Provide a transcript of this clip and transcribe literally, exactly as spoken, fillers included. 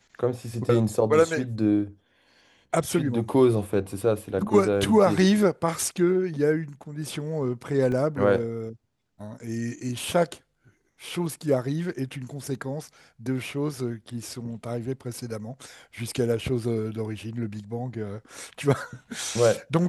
Comme si c'était Voilà, une sorte de voilà, mais suite de, suite de absolument. causes, en fait. C'est ça, c'est la Tout, tout causalité. arrive parce qu'il y a une condition euh, préalable, Ouais, euh, hein, et, et chaque chose qui arrive est une conséquence de choses euh, qui sont arrivées précédemment, jusqu'à la chose euh, d'origine, le Big Bang. euh, tu vois. ouais. Donc,